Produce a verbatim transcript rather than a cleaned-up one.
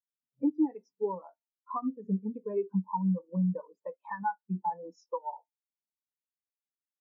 Internet Explorer comes as an integrated component of Windows that cannot be uninstalled.